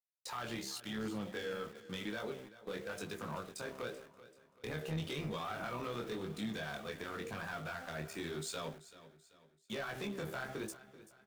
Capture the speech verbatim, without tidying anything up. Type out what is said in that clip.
Tajay Spears went there, maybe that would, like, that's a different archetype, but they have Kenny Gainwell. I, I don't know that they would do that. Like, they already kind of have that guy too. So, yeah, I think the fact that it's